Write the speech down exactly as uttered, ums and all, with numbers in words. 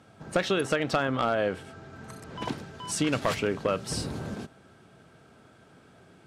It's actually the second time I've seen a partial eclipse.